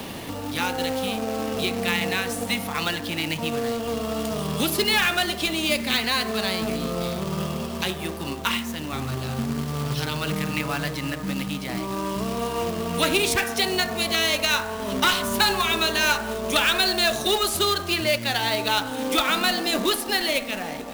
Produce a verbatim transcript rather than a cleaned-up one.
याद रखिए, ये कायनात सिर्फ अमल के लिए नहीं बनाई गई, हुस्ने अमल के लिए ये कायनात बनाई गई। अय्युकुम अहसनु अमला, हर अमल करने वाला जन्नत में नहीं जाएगा, वही शख्स जन्नत में जाएगा। अहसनु अमला, जो अमल में खूबसूरती लेकर आएगा, जो अमल में हुस्न लेकर आएगा।